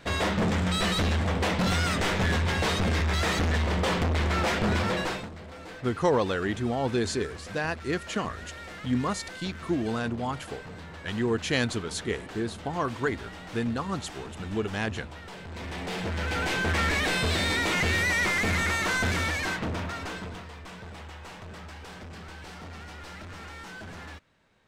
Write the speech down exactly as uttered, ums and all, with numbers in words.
The corollary to all this is that, if charged, you must keep cool and watchful, and your chance of escape is far greater than non-sportsmen would imagine.